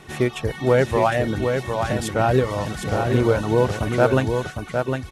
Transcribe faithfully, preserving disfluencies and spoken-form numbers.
future, wherever I am, wherever I am, in Australia or Australia, anywhere in the world, if I'm travelling, if I'm travelling.